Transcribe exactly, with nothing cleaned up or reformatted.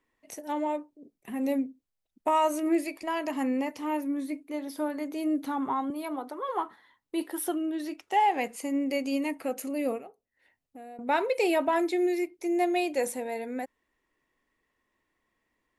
Evet, ama hani bazı müziklerde hani ne tarz müzikleri söylediğini tam anlayamadım ama bir kısım müzikte evet senin dediğine katılıyorum. Ee, Ben bir de yabancı müzik dinlemeyi de severim.